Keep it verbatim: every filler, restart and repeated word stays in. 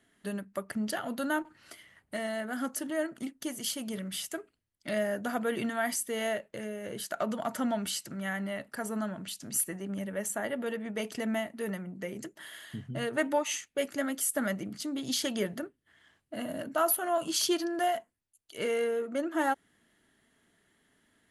dönüp bakınca. O dönem e, ben hatırlıyorum, ilk kez işe girmiştim. E, daha böyle üniversiteye e, işte adım atamamıştım, yani kazanamamıştım istediğim yeri vesaire. Böyle bir bekleme dönemindeydim. Hı hı. E, ve boş beklemek istemediğim için bir işe girdim. E, daha sonra o iş yerinde e, benim hayatım